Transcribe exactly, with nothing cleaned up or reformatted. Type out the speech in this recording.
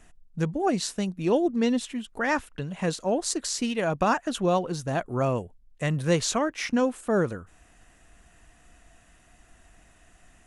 The boys think the old minister's grafting has all succeeded about as well as that row, and they search no further.